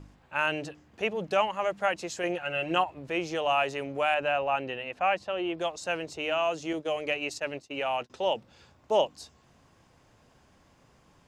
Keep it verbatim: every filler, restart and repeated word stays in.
And people don't have a practice swing and are not visualising where they're landing it. If I tell you you've got seventy yards, you go and get your seventy yard club. But